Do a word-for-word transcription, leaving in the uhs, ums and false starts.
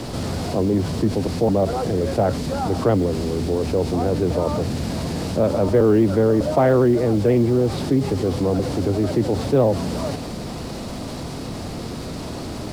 on these people to form up and attack the Kremlin, where Boris Yeltsin has his office. Uh, a very, very fiery and dangerous speech at this moment, because these people still